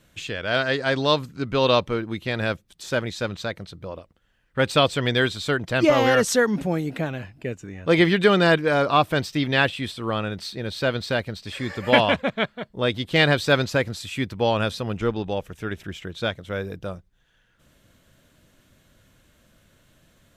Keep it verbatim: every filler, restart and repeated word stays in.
Shit, I, I love the build-up, but we can't have seventy-seven seconds of build-up. Right, Seltzer? I mean, there's a certain tempo yeah, here. Yeah, at a certain point, you kind of get to the end. Like, if you're doing that uh, offense Steve Nash used to run, and it's, you know, seven seconds to shoot the ball, like, you can't have seven seconds to shoot the ball and have someone dribble the ball for thirty-three straight seconds, right? It does.